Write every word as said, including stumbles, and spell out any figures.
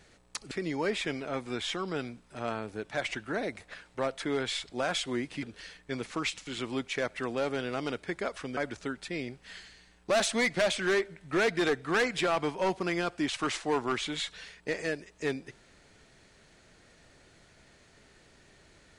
Continuation of the sermon uh, that Pastor Greg brought to us last week in the first verse of Luke chapter eleven, and I'm going to pick up from five to thirteen. Last week, Pastor Greg did a great job of opening up these first four verses, and and